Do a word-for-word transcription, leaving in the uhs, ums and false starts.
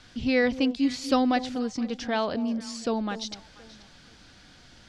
here. Thank you so much for listening to Trail. It means so much to me.